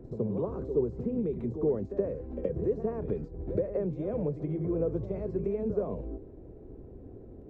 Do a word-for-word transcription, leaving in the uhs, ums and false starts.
some blocks so his teammate can score instead. If this happens, BetMGM wants to give you another chance at the end zone.